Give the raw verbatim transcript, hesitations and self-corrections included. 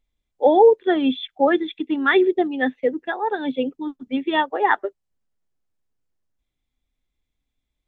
outras coisas que têm mais vitamina C do que a laranja, inclusive a goiaba.